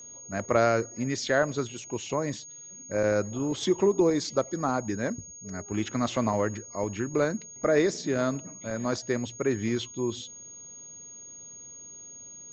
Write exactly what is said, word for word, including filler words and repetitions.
né, para iniciarmos as discussões é, do ciclo dois da PNAB, né, a Política Nacional Aldir Blanc. Para esse ano, é, nós temos previstos